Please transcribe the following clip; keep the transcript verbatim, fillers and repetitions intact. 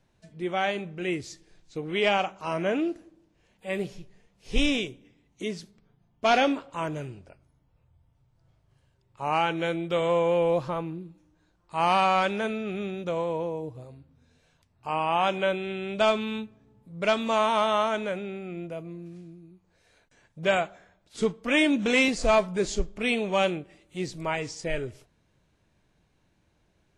divine bliss. So we are Anand, and he, he is Param Ananda. Anandoham, Anandoham, Anandam, Brahmanandam. The supreme bliss of the Supreme One is myself.